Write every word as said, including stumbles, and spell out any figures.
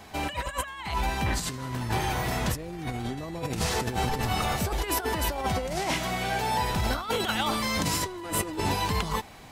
ちなみに全部今まで言ってることだから。さてさてさて、なんだよ。すんません。